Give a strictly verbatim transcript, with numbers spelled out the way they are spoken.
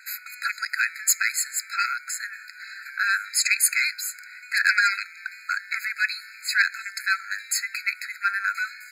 of public open spaces, parks and um, streetscapes that allow everybody throughout the whole development to connect with one another.